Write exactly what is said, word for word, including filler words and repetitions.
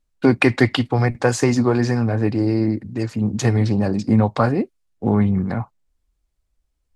tú- que tu equipo meta seis goles en una serie de fin- semifinales y no pase. Uy, no.